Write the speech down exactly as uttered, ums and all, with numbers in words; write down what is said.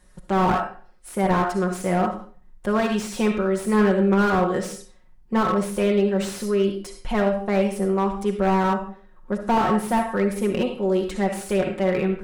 thought, said I to myself. The lady's temper is none of the mildest, notwithstanding her sweet, pale face and lofty brow, where thought and suffering seem equally to have stamped their impress.